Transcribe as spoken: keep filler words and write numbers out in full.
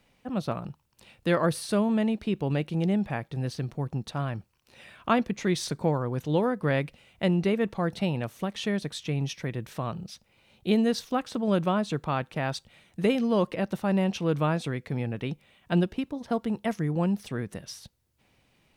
Amazon. There are so many people making an impact in this important time. I'm Patrice Sikora with Laura Gregg and David Partain of FlexShares Exchange Traded Funds. In this Flexible Advisor podcast, they look at the financial advisory community and the people helping everyone through this.